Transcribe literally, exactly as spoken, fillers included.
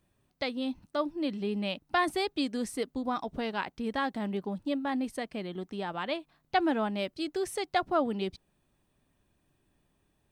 တရင်သုံးနှစ်လေးနဲ့ပန်ဆဲပြည်သူစစ်ပူးပေါင်းအဖွဲ့ကဒေသခံတွေကိုညှဉ်းပန်းနှိပ်စက်ခဲ့တယ်လို့သိရပါတယ်။တပ်မတော်နဲ့ပြည်သူစစ်တပ်ဖွဲ့ဝင်တွေ